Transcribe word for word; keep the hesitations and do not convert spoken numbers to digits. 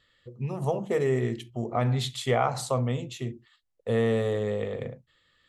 não vão querer, tipo, anistiar somente é,